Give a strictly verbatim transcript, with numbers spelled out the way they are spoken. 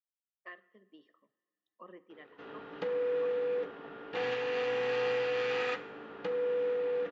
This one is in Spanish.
Carter dijo, o retira las tropas.